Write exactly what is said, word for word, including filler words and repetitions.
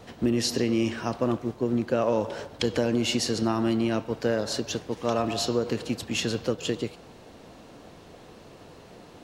ministryni a pana plukovníka o detailnější seznámení a poté asi předpokládám, že se budete chtít spíše zeptat při těch